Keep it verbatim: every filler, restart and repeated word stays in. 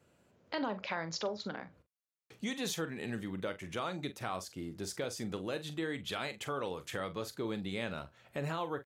And I'm Karen Stolzno. You just heard an interview with Doctor John Gutowski discussing the legendary giant turtle of Churubusco, Indiana, and how